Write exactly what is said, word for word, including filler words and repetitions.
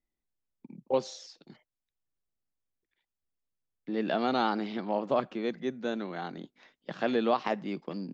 بص، للأمانة يعني موضوع كبير جدا، ويعني يخلي الواحد يكون